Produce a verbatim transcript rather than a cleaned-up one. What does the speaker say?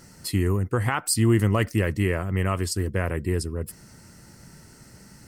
to you, and perhaps you even like the idea. I mean, obviously a bad idea is a red